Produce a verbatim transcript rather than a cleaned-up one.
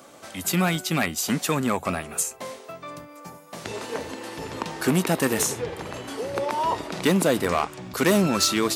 一枚一枚慎重に行います。組み立てです。現在ではクレーンを使用し